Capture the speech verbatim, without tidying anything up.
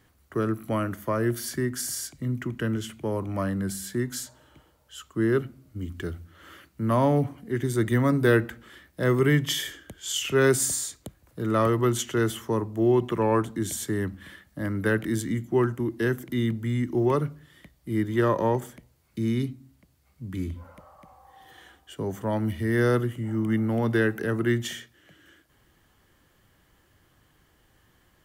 twelve point five six into ten raised to the power minus six square meter. Now it is a given that average stress, allowable stress for both rods is same, and that is equal to F A B over area of A B. So from here you will know that average